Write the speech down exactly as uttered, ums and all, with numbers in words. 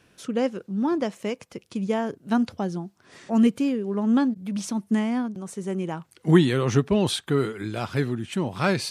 soulève moins d'affect qu'il y a vingt-trois ans. On était au lendemain du bicentenaire dans ces années-là. Oui, alors je pense que la Révolution reste